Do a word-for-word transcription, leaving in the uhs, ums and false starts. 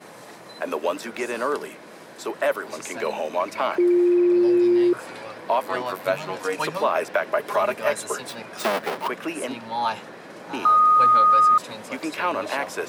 And the ones who get in early, so everyone can go home on time. Offering professional-grade supplies backed by product experts, so you can quickly and you can count on access